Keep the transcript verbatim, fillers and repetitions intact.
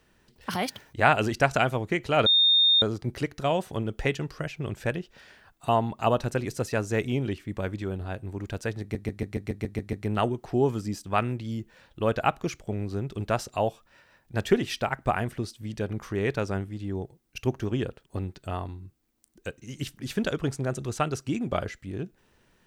Ach echt? Ja, also ich dachte einfach, okay, klar, da ist ein Klick drauf und eine Page-Impression und fertig. Um, aber tatsächlich ist das ja sehr ähnlich wie bei Videoinhalten, wo du tatsächlich eine g- g- g- g- g- genaue Kurve siehst, wann die Leute abgesprungen sind und das auch natürlich stark beeinflusst, wie dann ein Creator sein Video strukturiert. Und ähm, ich, ich finde da übrigens ein ganz interessantes Gegenbeispiel.